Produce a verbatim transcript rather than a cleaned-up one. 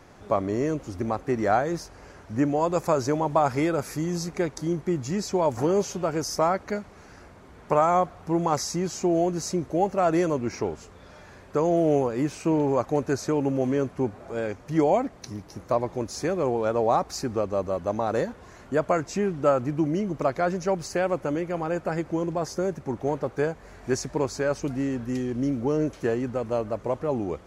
equipamentos, de materiais, de modo a fazer uma barreira física que impedisse o avanço da ressaca para o maciço onde se encontra a arena dos shows. Então isso aconteceu no momento é, pior que estava acontecendo, era o ápice da, da, da maré, e a partir da, de domingo para cá a gente já observa também que a maré está recuando bastante por conta até desse processo de, de minguante aí da, da, da própria Lua.